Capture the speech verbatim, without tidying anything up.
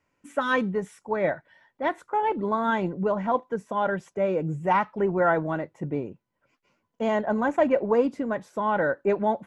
inside this square. That scribed line will help the solder stay exactly where I want it to be. And unless I get way too much solder, it won't